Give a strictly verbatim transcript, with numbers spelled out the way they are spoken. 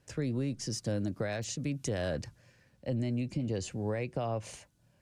three weeks is done, the grass should be dead. And then you can just rake off